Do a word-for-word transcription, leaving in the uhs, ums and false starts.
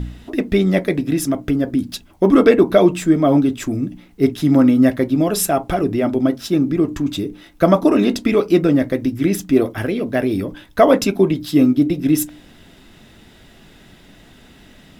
dhi piny nyaka digris ma piny abich. Obiro bedo ka ochwe maonge chung' e kimone nyaka gimoro sa apar odhiambo ma chieng' biro tuche, kama koro liet biro idho nyaka digris piero ariyo gariyo ka watieko odiechieng' gi digris